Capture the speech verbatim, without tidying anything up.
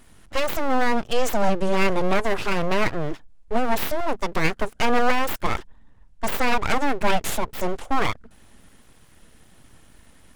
passing along easily beyond another high mountain, we were soon at the dock of Unalaska, beside other bright ships in port.